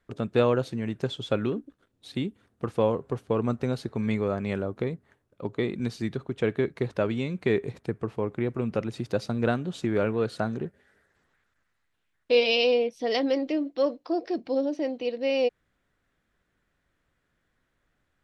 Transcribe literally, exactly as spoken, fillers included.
Importante ahora, señorita, es su salud, ¿sí? Por favor, por favor, manténgase conmigo, Daniela, ¿ok? Ok, necesito escuchar que, que está bien, que, este, por favor, quería preguntarle si está sangrando, si ve algo de sangre. Eh, solamente un poco que puedo sentir de